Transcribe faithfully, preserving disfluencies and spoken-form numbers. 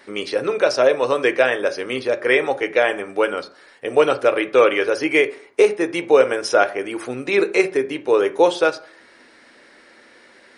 Semillas. Nunca sabemos dónde caen las semillas, creemos que caen en buenos, en buenos territorios. Así que este tipo de mensaje, difundir este tipo de cosas,